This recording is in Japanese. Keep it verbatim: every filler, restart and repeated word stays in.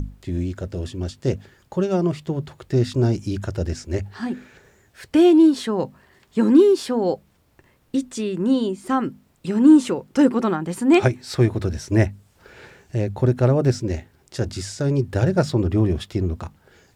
という言い方をしまして、これがあの人を特定しない言い方ですね。はい、不定認証、よ人称、いちにさんよ人称ということなんですね。はい、そういうことですね。えー、これからはですね、じゃあ実際に誰がその料理をしているのか、